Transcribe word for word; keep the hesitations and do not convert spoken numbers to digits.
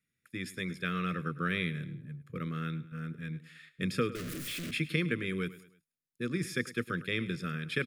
these things down out of her brain and, and put them on, on and and so the, she, she came to me with at least six different game designs. She had